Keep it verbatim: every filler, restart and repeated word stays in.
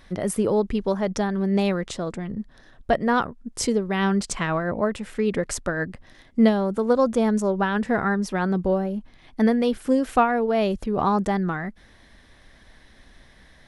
as the old people had done when they were children, but not to the Round Tower or to Friedrichsburg. No, the little damsel wound her arms round the boy, and then they flew far away through all Denmark.